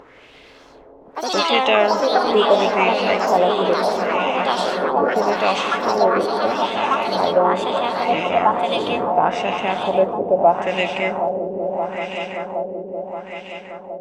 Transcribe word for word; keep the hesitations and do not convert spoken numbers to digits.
তো সেটা গ্লুকোজ দিয়ে খেলাধুলো ছেলেটা অসুস্থ হয়ে গেছে এবং বাসায় থাকলে ছোটো বাচ্চাদেরকে